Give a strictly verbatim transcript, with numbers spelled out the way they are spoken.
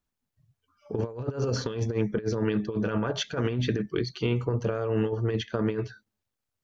O valor das ações da empresa aumentou dramaticamente depois que encontraram um novo medicamento.